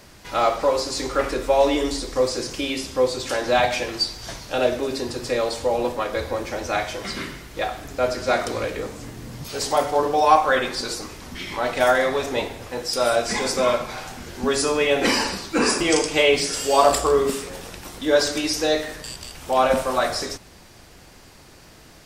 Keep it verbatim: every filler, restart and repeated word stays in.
uh, process encrypted volumes, to process keys, to process transactions, and I boot into Tails for all of my Bitcoin transactions. Yeah, that's exactly what I do. This is my portable operating system. I carry it with me. It's, uh, it's just a resilient, steel-cased, waterproof U S B stick. Bought it for like sixty